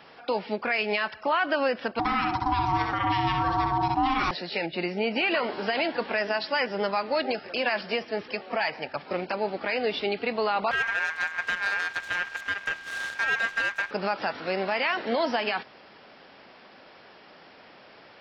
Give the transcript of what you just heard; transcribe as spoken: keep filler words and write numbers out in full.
в Украине откладывается. Больше чем через неделю. Заминка произошла из-за новогодних и рождественских праздников. Кроме того, в Украину еще не прибыла оборудование двадцатого января, но заявка